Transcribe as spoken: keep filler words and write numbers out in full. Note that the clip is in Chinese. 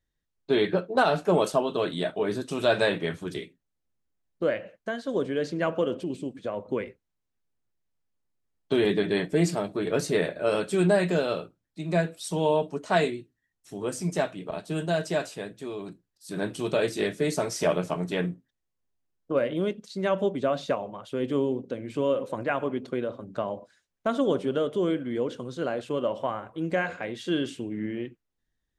对，跟那跟我差不多一样，我也是住在那边附近。对，但是我觉得新加坡的住宿比较贵。对对对，非常贵，而且呃，就那个应该说不太符合性价比吧，就是那价钱就只能住到一些非常小的房间。对，因为新加坡比较小嘛，所以就等于说房价会被推得很高。但是我觉得作为旅游城市来说的话，应该还是属于